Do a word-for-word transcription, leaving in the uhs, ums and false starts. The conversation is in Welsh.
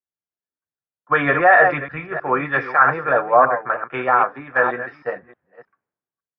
Gweiriau ydy prif fwyd y siani flewog ac mae'n gaeafu fel lindysyn.